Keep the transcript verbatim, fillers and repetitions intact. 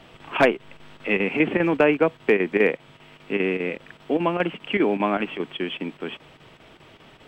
はい、えー、平成の大合併で、えー、大曲市旧大曲市を中心とし